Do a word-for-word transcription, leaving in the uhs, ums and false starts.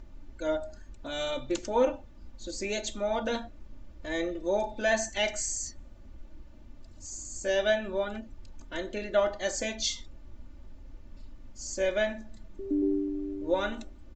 uh, uh, before. So chmod and O plus X seven one until dot sh seven one